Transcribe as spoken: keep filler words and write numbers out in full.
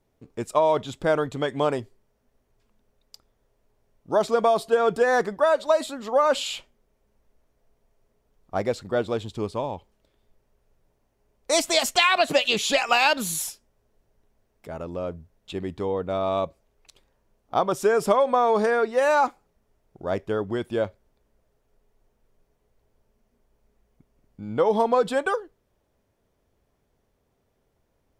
It's all just pandering to make money. Rush Limbaugh's still dead. Congratulations, Rush. I guess congratulations to us all. It's the establishment, you shitlabs. Gotta love Jimmy Doorknob. I'm a cis homo, hell yeah. Right there with ya. No homo gender?